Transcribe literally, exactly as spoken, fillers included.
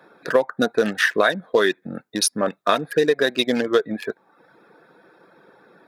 Trockneten Schleimhäuten ist man anfälliger gegenüber Infektionen.